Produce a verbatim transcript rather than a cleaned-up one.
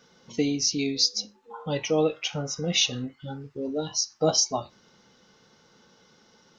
These used hydraulic transmission and were less bus-like.